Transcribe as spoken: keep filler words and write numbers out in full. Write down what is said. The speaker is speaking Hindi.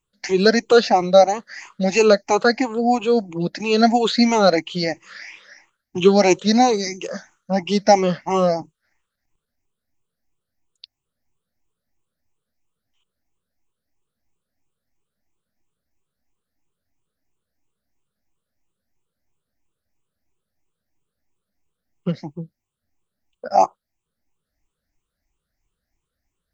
ट्रेलर इतना शानदार है। मुझे लगता था कि वो जो भूतनी है ना वो उसी में आ रखी है, जो वो रहती है ना ग- गीता में। हाँ